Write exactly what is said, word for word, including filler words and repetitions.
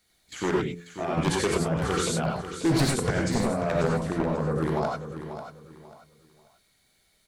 three, um, just because of my personnel. It just depends. You know, I have one, three, one, whatever you want.